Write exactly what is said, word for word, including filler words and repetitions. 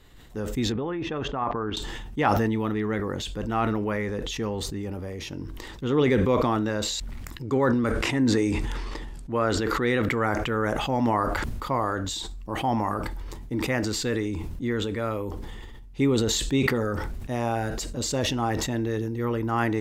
The feasibility showstoppers, yeah, then you want to be rigorous, but not in a way that chills the innovation. There's a really good book on this. Gordon MacKenzie was the creative director at Hallmark Cards, or Hallmark, in Kansas City years ago. He was a speaker at a session I attended in the early nineties.